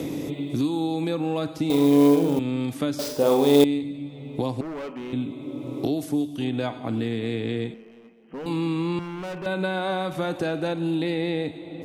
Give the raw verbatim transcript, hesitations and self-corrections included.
ذو مرة فاستوي وهو بالأفق الأعلى ثم دنا فتدلي